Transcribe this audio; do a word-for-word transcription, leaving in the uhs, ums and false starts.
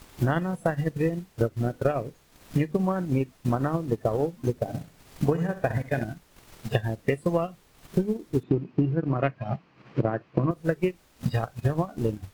नाना साहेब रेन रघुनाथ राव ᱧᱩᱛᱩᱢᱟᱱ ᱢᱤᱫ ᱢᱟᱱᱟᱣ ᱞᱮᱠᱟᱣ ᱞᱮᱠᱟ ᱵᱚᱭᱦᱟ ᱛᱟᱦᱮᱸ ᱠᱟᱱᱟ ᱡᱟᱦᱟᱸᱭ ᱯᱮᱥᱣᱟ ᱦᱩᱭᱩᱜ ᱩᱥᱩᱞ ᱩᱭᱦᱟᱹᱨ ᱢᱟᱨᱟᱴᱷᱟ ᱨᱟᱡᱽ ᱯᱚᱱᱚᱛ ᱞᱟᱹᱜᱤᱫ ᱡᱷᱟᱜ ᱡᱷᱟᱣᱟᱜ ᱞᱮᱱᱟ।